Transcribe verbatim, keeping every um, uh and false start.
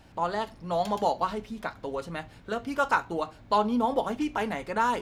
ตอนแรกน้องมาบอกว่าให้พี่กักตัวใช่ไหมแล้วพี่ก็กักตัวตอนนี้น้องบอกให้พี่ไปไหนก็ได้